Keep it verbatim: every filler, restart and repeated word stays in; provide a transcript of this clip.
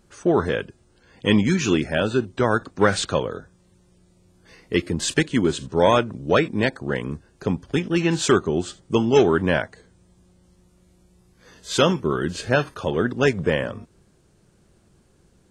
forehead, and usually has a dark breast color. A conspicuous broad white neck ring completely encircles the lower neck. Some birds have colored leg bands.